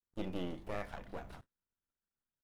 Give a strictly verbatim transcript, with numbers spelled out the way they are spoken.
ยินดีแก้ไขทุกอย่างครับ